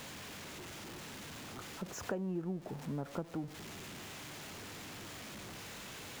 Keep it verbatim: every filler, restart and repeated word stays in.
Отскани руку, наркоту.